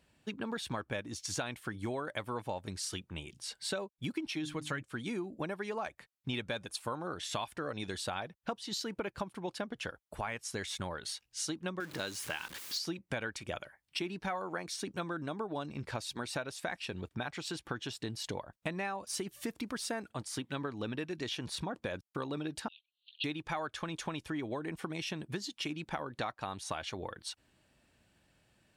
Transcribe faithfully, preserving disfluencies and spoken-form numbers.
Sleep Number Smart Bed is designed for your ever-evolving sleep needs, so you can choose what's right for you whenever you like. Need a bed that's firmer or softer on either side? Helps you sleep at a comfortable temperature. Quiets their snores. Sleep Number does that. Sleep better together. J D Power ranks Sleep Number number one in customer satisfaction with mattresses purchased in-store. And now, save fifty percent on Sleep Number limited edition smart beds for a limited time. J D Power twenty twenty-three award information, visit j d power dot com slash awards.